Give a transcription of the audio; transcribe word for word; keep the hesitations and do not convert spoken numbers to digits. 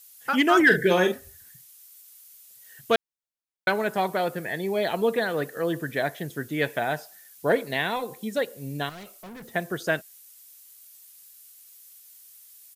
You know you're good. But I want to talk about with him anyway. I'm looking at like early projections for D F S. Right now, he's like nine under ten percent.